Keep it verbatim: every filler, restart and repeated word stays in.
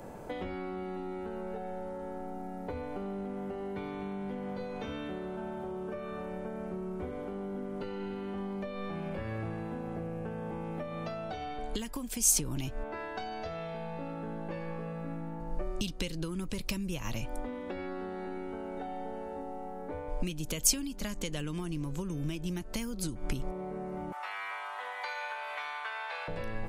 La confessione. Il perdono per cambiare. Meditazioni tratte dall'omonimo volume di Matteo Zuppi.